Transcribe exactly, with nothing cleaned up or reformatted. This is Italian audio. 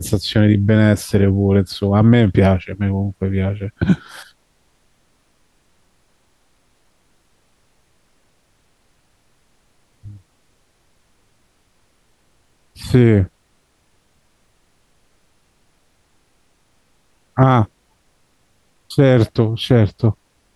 sensazione di benessere pure, insomma, a me piace, a me comunque piace. Sì. Ah, certo, certo.